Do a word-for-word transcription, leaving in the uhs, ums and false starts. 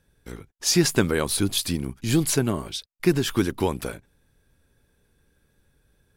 Se esse também é o seu destino, junte-se a nós. Cada escolha conta.